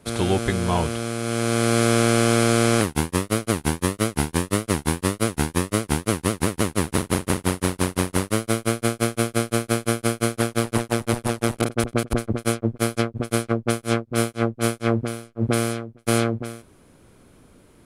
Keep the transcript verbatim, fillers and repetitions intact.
to looping mode.